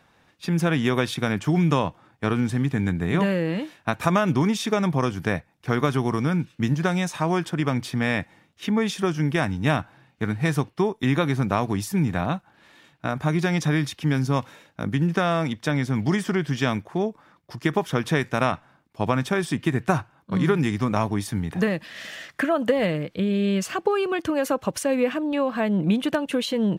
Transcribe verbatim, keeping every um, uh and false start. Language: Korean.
심사를 이어갈 시간을 조금 더 열어준 셈이 됐는데요. 네. 아, 다만 논의 시간은 벌어주되 결과적으로는 민주당의 사월 처리 방침에 힘을 실어준 게 아니냐 이런 해석도 일각에서 나오고 있습니다. 아, 박 의장이 자리를 지키면서 민주당 입장에서는 무리수를 두지 않고 국회법 절차에 따라 법안을 처리할 수 있게 됐다. 뭐 이런 음. 얘기도 나오고 있습니다. 네. 그런데 이 사보임을 통해서 법사위에 합류한 민주당 출신